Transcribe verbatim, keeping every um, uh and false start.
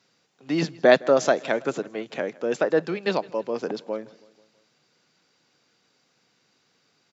these better side characters are the main character. It's like they're doing this on purpose at this point.